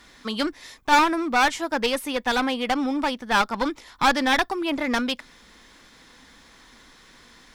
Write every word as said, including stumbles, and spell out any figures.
தானும் பாஜக தேசிய தலைமையிடம் முன்வைத்ததாகவும் அது நடக்கும் என்ற நம்பிக்கை